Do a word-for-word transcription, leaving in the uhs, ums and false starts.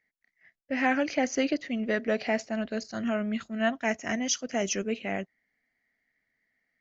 به هر حال کسایی که تو این وبلاگ هستن و داستان‌ها رو میخونن قطعاً عشق رو تجربه کردن.